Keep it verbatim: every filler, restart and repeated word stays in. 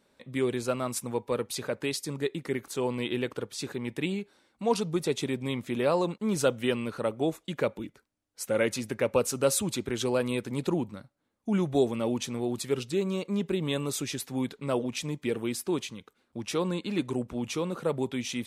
биорезонансного парапсихотестинга и коррекционной электропсихометрии может быть очередным филиалом незабвенных рогов и копыт. Старайтесь докопаться до сути, при желании это нетрудно. У любого научного утверждения непременно существует научный первоисточник, ученый или группа ученых, работающие